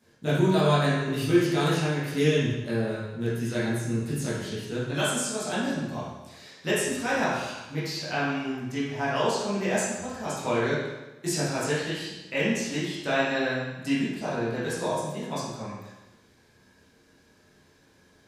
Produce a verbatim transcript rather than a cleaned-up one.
Na gut, aber, ähm, ich will dich gar nicht lange quälen, äh, mit dieser ganzen Pizzageschichte. Dann lass uns zu was anderem kommen. Letzten Freitag mit ähm, dem Herauskommen der ersten Podcast-Folge ist ja tatsächlich endlich deine Debütplatte, der Bist du aus dem Film rausgekommen.